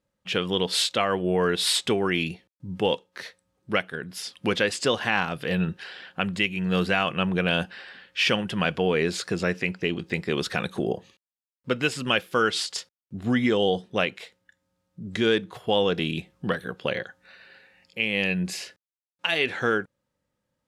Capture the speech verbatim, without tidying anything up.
of little Star Wars story book records, which I still have, and I'm digging those out, and I'm going to show them to my boys because I think they would think it was kind of cool. But this is my first real, like, good quality record player. And I had heard